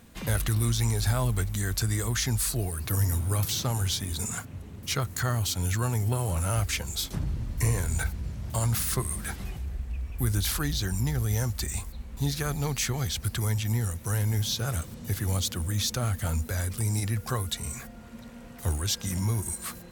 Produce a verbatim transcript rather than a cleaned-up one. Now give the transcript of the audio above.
After losing his halibut gear to the ocean floor during a rough summer season, Chuck Carlson is running low on options and on food. With his freezer nearly empty, he's got no choice but to engineer a brand new setup if he wants to restock on badly needed protein. A risky move,